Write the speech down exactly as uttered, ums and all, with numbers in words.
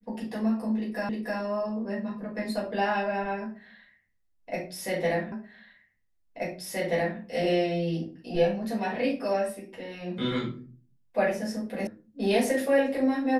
poquito más complicado, es más propenso a plagas, etcétera, etcétera. Eh, y, y es mucho más rico, así que por eso su precio. Y ese fue el que más me